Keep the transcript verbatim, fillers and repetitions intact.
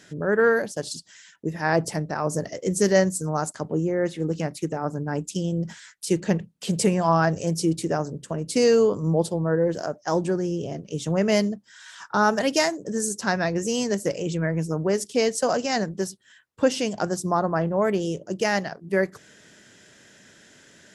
murder, such as we've had ten thousand incidents in the last couple of years. You're looking at two thousand nineteen to con- continue on into two thousand twenty-two, multiple murders of elderly and Asian women. Um, and again, this is Time Magazine. This is Asian Americans and the Whiz Kids. So again, this pushing of this model minority, again, very